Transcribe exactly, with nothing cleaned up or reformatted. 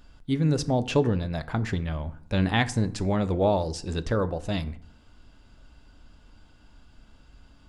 Even the small children in that country know that an accident to one of the walls is a terrible thing.